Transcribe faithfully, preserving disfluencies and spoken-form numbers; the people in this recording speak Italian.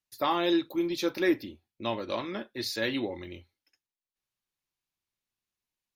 Stile quindici atleti, nove donne e sei uomini.